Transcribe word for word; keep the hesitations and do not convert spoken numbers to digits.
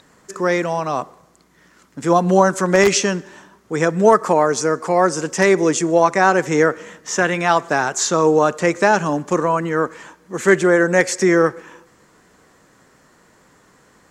grade on up. If you want more information, we have more cards. There are cards at a table as you walk out of here setting out that. So uh, take that home, put it on your refrigerator next to your